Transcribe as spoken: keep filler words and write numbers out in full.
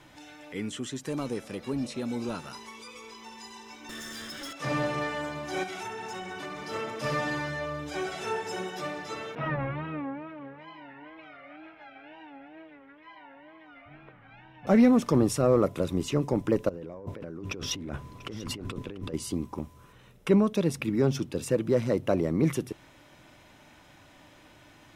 en su sistema de frecuencia modulada. Habíamos comenzado la transmisión completa de la ópera Lucio Silla, que es el ciento treinta y cinco, que Mozart escribió en su tercer viaje a Italia en mil setecientos